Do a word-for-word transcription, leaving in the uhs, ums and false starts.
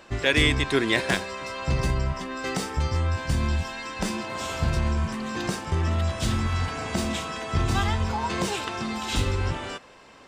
dari tidurnya.